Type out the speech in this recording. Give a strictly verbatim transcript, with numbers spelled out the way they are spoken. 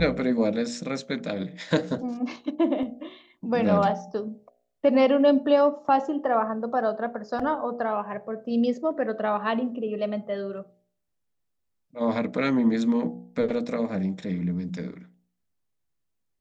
No, pero igual es respetable. Mm. Bueno, Dale. vas tú. Tener un empleo fácil trabajando para otra persona o trabajar por ti mismo, pero trabajar increíblemente duro. Trabajar para mí mismo, pero trabajar increíblemente duro.